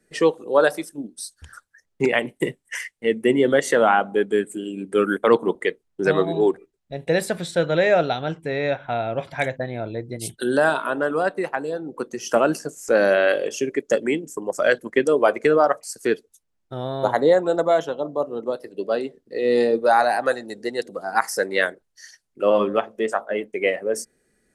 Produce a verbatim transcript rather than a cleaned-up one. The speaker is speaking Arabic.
شغل ولا في فلوس. يعني الدنيا ماشيه مع ب- ب- بالحركرك كده زي ما اه، بيقولوا. انت لسه في الصيدلية ولا عملت ايه؟ ح- رحت حاجة تانية ولا ايه الدنيا؟ لا انا دلوقتي حاليا كنت اشتغلت في آه، شركه تامين في موافقات وكده، وبعد كده بقى رحت سافرت. اه. فحاليا انا بقى شغال بره دلوقتي في دبي، إيه، بقى على امل ان الدنيا تبقى احسن يعني. لو الواحد بيسعى في اي اتجاه بس.